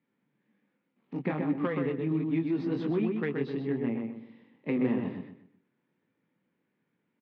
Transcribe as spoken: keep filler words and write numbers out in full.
God, we pray that you would use us this week. Pray this in your name. Amen.